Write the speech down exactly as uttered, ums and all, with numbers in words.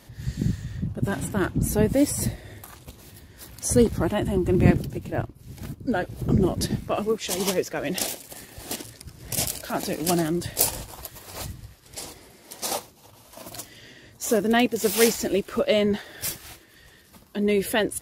But that's that. So this sleeper, I don't think I'm going to be able to pick it up. No, I'm not. But I will show you where it's going. Can't do it with one hand. So the neighbours have recently put in a new fence